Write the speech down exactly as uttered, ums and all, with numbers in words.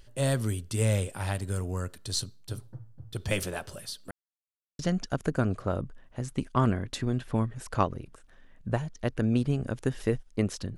Every day I had to go to work to to, to pay for that place. The president of the gun club has the honor to inform his colleagues that at the meeting of the fifth instant,